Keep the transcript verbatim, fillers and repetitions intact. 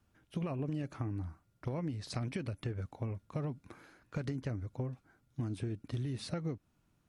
Zugla Lomnia Kangna, Dromi Sangju the Tebe call, Korob, Kadinjam call, Manzu Dili Sagup,